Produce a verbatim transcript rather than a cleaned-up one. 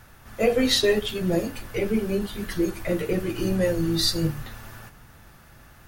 Every search you make, every link you click, and every email you send.